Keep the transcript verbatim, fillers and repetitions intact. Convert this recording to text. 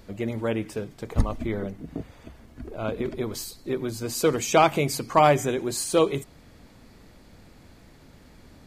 getting ready to, to come up here, and uh, it, it was it was this sort of shocking surprise that it was so. It,